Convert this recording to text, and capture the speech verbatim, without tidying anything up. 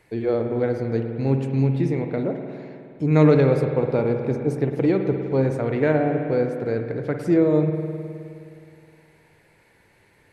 Yo a lugares donde hay mucho, muchísimo calor y no lo llego a soportar. Es que, es que el frío te puedes abrigar, puedes traer calefacción.